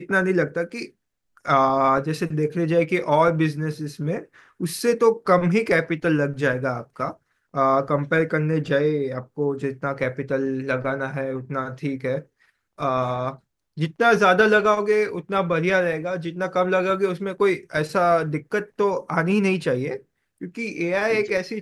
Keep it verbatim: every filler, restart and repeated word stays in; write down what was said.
इतना नहीं लगता कि आ, जैसे देखने जाए कि और बिजनेसेस में उससे तो कम ही कैपिटल लग जाएगा आपका। कंपेयर करने जाए आपको जितना कैपिटल लगाना है उतना ठीक है। आ, जितना ज्यादा लगाओगे उतना बढ़िया रहेगा, जितना कम लगाओगे उसमें कोई ऐसा दिक्कत तो आनी ही नहीं चाहिए, क्योंकि एआई एक जी ऐसी